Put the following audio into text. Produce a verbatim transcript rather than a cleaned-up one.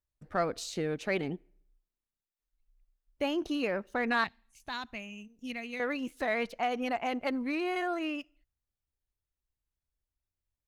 approach to trading. Thank you for not stopping, you know, your research and, you know, and, and really